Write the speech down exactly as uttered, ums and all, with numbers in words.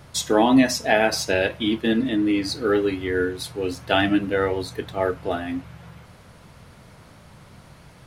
Strongest asset, even in these early years, was Diamond Darrell's guitar playing.